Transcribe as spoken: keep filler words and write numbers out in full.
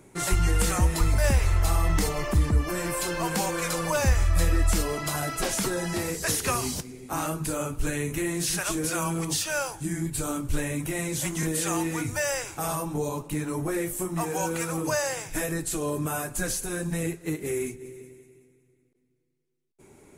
I'm walking away from I'm walking away. Headed toward my destiny. Let's go. I'm done playing games with you. Done with you. You done playing games and with you me. Done with me. I'm walking away from I'm you. I'm walking away. Headed toward my destiny.